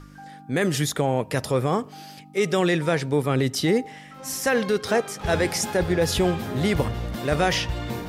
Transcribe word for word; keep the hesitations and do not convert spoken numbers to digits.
même jusqu'en quatre-vingts. Et dans l'élevage bovin laitier, salle de traite avec stabulation libre. La vache